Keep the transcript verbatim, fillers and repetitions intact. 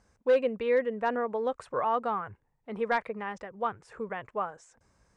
Wig and beard and venerable looks were all gone, and he recognized at once who Wrent was.